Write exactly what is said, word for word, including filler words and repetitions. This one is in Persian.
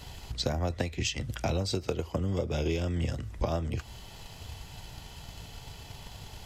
زحمت نکشین، الان ستاره خانم و بقیه هم میان، با هم میخون.